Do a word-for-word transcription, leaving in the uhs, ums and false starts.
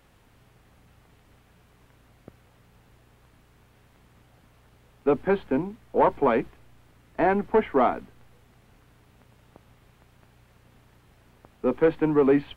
the piston or plate, and push rod. The piston release